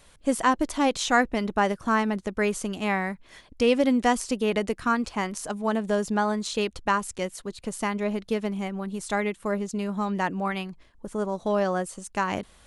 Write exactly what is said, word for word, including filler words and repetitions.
His appetite sharpened by the climb and the bracing air, David investigated the contents of one of those melon-shaped baskets which Cassandra had given him when he started for his new home that morning, with little Hoyle as his guide.